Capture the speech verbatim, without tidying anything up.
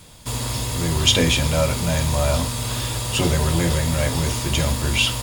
They were stationed out at Nine Mile, so they were living right with the jumpers.